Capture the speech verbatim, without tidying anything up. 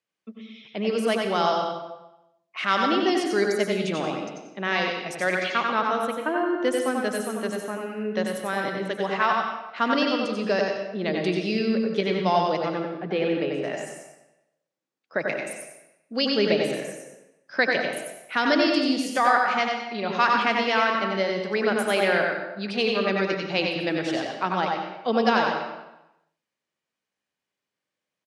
And he was like, well, how many of those groups have you joined? And I, I started counting off. I was like, oh, this one, this one, this one, this one. And he's like, well, how how many of them do you go, you know, do you get involved with on a, a daily basis? Crickets. Weekly basis. Crickets. How many do you start, heavy, you know, hot and heavy on, and then three months later, you can't even remember that you paid for the membership? I'm like, oh my God.